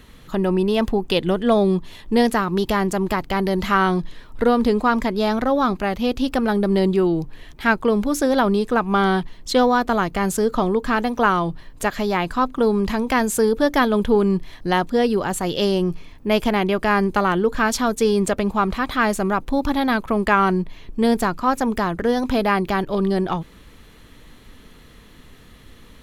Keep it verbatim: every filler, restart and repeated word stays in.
คอนโดมิเนียมภูเก็ตลดลงเนื่องจากมีการจำกัดการเดินทางรวมถึงความขัดแย้งระหว่างประเทศที่กำลังดำเนินอยู่หากกลุ่มผู้ซื้อเหล่านี้กลับมาเชื่อว่าตลาดการซื้อของลูกค้าดังกล่าวจะขยายครอบคลุมทั้งการซื้อเพื่อการลงทุนและเพื่ออยู่อาศัยเองในขณะเดียวกันตลาดลูกค้าชาวจีนจะเป็นความท้าทายสำหรับผู้พัฒนาโครงการเนื่องจากข้อจำกัดเรื่องเพดานการโอนเงินออก